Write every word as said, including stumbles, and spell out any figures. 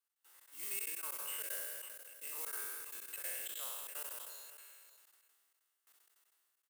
You need to know a trick in order to protect yourself.